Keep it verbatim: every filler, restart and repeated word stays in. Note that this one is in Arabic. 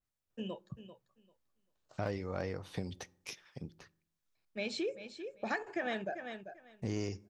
النقطة. ايوه ايوه، فهمتك فهمتك. ماشي. وحاجة كمان بقى، ايه؟